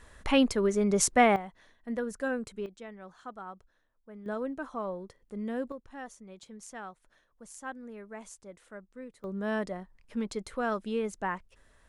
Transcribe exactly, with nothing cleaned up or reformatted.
Painter was in despair, and there was going to be a general hubbub, when lo and behold, the noble personage himself was suddenly arrested for a brutal murder committed twelve years back.